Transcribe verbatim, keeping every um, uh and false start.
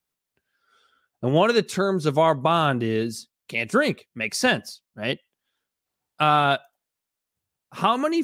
And one of the terms of our bond is can't drink. Makes sense, right? Uh, how many